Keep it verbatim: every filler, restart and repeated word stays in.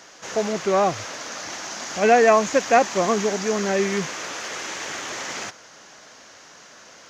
promontoire. Voilà, il y a en cette étape, hein, aujourd'hui on a eu